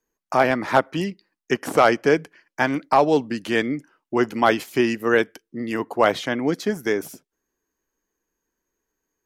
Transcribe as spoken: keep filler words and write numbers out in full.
I am happy, excited, and I will begin with my favorite new question, which is this.